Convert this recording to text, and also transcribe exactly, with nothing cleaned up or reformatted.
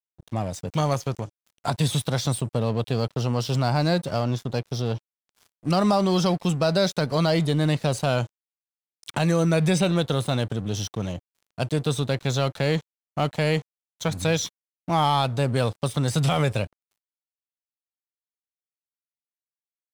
Tmavá svetla. Tmavá svetla. A tie sú strašne super, lebo tie akože môžeš naháňať a oni sú také, že normálnu užovku zbadaš, tak ona ide, nenechá sa ani len na desať metrov sa nepribližíš ku nej. A tieto sú také, že okej, okay, okej, okay, čo chceš? Á, debil, posunie sa dva metre.